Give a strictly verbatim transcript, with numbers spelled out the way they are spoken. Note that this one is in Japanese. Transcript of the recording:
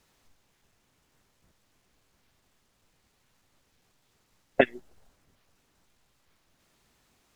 はい。